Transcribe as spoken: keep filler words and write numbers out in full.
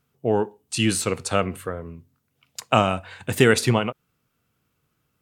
or to use sort of a term from uh, a theorist who might not